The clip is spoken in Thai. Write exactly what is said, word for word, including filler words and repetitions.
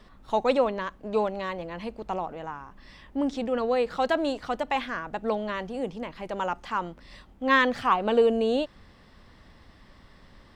เขาก็โยนนะโยนงานอย่างนั้นให้กูตลอดเวลามึงคิดดูนะเว้ยเขาจะมีเขาจะไปหาแบบโรงงานที่อื่นที่ไหนใครจะมารับทำงานขายมะรืนนี้